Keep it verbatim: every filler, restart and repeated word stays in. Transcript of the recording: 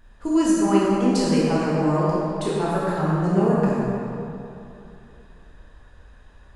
Who is going into the other world to overcome the Norka?